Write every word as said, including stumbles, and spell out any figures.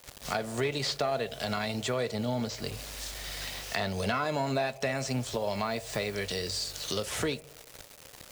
I've really started, and I enjoy it enormously. And when I'm on that dancing floor, my favorite is Le Freak.